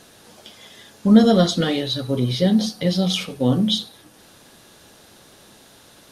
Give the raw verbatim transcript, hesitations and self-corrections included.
Una de les noies aborígens és als fogons